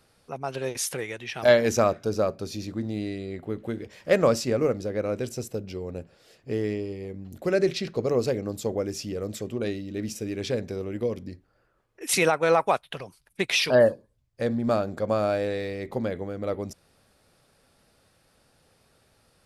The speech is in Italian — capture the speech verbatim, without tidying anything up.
la madre strega, diciamo. Eh, esatto, esatto, sì, sì, quindi... que- que- Eh no, sì, allora mi sa che era la terza stagione. E, quella del circo però lo sai che non so quale sia, non so, tu l'hai l'hai vista di recente, te lo ricordi? Sì, la, quella quattro, Freak Show. Eh, eh, mi manca, ma è... com'è, come me la consigli?